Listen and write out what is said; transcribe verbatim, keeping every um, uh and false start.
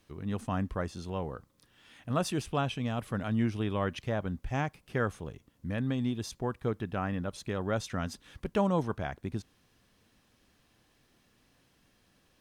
and you'll find prices lower. Unless you're splashing out for an unusually large cabin, pack carefully. Men may need a sport coat to dine in upscale restaurants, but don't overpack because